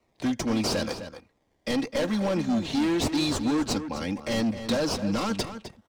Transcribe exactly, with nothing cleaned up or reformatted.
through twenty-seven. And everyone who hears these words of mine and does not